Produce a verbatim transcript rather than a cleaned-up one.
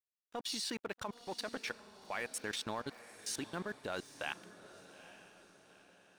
Helps you sleep at a comfortable temperature, quiets their snores. Sleep Number does that.